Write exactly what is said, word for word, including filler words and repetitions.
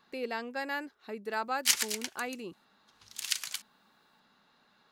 तेलांगनान हैदराबाद भोंवून आयलीं.